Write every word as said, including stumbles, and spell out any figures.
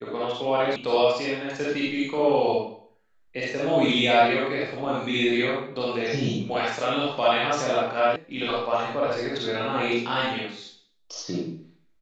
Yo conozco varios y todas tienen este típico, este mobiliario que es como en vidrio, donde muestran los panes hacia la calle y los panes parece que estuvieran ahí años.